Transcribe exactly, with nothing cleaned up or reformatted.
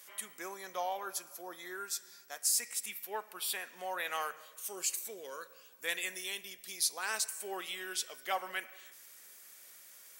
two billion dollars in four years. That's sixty-four percent more in our first four than in the N D P's last four years of government.